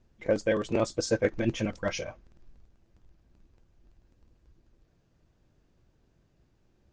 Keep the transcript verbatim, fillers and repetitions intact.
because there was no specific mention of Russia.